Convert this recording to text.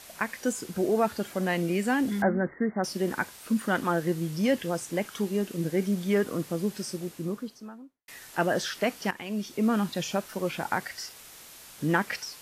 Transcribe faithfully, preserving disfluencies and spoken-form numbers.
Aktes beobachtet von deinen Lesern. Mhm. Also natürlich hast du den Akt fünfhundert Mal revidiert, du hast lektoriert und redigiert und versucht, es so gut wie möglich zu machen. Aber es steckt ja eigentlich immer noch der schöpferische Akt nackt